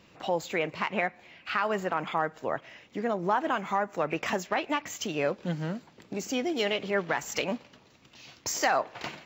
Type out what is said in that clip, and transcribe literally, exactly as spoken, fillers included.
upholstery and pet hair. How is it on hard floor? You're going to love it on hard floor because right next to you, mm-hmm. you see the unit here resting. So